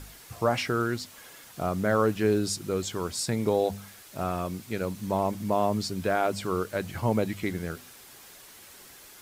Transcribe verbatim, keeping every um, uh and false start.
pressures, uh, marriages, those who are single, um, you know, mom, moms and dads who are ed- home educating their